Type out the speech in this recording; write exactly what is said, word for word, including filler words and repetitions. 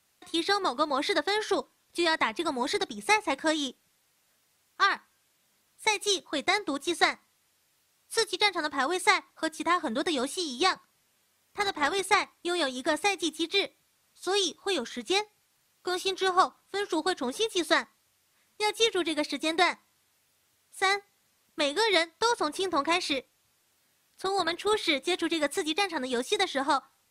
提升某个模式的分数，就要打这个模式的比赛才可以。二，赛季会单独计算。刺激战场的排位赛和其他很多的游戏一样，它的排位赛拥有一个赛季机制，所以会有时间。更新之后，分数会重新计算，要记住这个时间段。三，每个人都从青铜开始。从我们初始接触这个刺激战场的游戏的时候，